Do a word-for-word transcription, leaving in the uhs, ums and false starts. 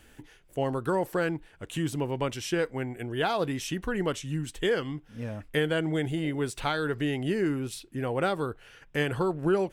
former girlfriend, accused him of a bunch of shit when in reality she pretty much used him. Yeah. And then when he was tired of being used, you know, whatever, and her real